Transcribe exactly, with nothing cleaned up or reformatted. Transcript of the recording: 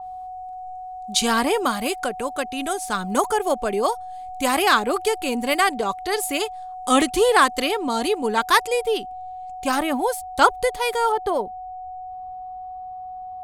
જ્યારે મારે કટોકટીનો સામનો કરવો પડ્યો ત્યારે આરોગ્ય કેન્દ્રના ડોક્ટર્સે અડધી રાત્રે મારી મુલાકાત લીધી ત્યારે હું સ્તબ્ધ થઈ ગયો હતો!